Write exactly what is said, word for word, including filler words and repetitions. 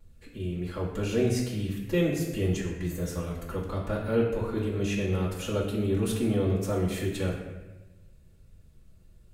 i Michał Perzyński. W tym spięciu biznesalert kropka pe el pochylimy się nad wszelakimi ruskimi nocami w świecie